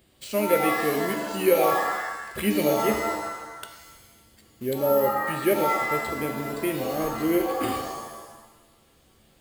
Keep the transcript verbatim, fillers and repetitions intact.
Chambre avec euh, multi-prise, euh, on va dire. Il y en a plusieurs, je ne peux pas trop bien vous montrer, il y en a un, deux,